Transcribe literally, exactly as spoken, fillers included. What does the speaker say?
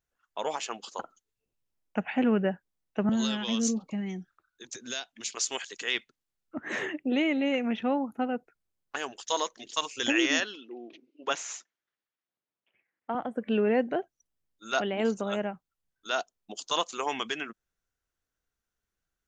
اروح عشان مختار. طب حلو ده. طب والله انا عايزه باص. اروح كمان. انت لا، مش مسموح لك، عيب. ليه ليه مش هو غلط؟ ايوه مختلط، مختلط طيب. للعيال و- وبس. اه قصدك الولاد بس لا ولا العيال مخت... الصغيرة؟ لا مختلط اللي هو ما بين